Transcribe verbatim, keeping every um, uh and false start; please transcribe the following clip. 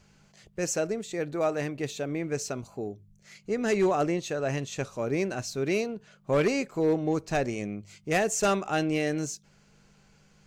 פסלים שירדו עליהם גשמים ושמחו. אם היו עלין שלהן שחורין אסורין, הוריקו מותרין. You had some onions